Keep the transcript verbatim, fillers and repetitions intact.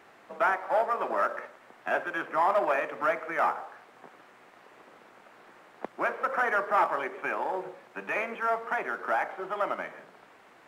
Back over the work as it is drawn away to break the arc. With the crater properly filled, the danger of crater cracks is eliminated.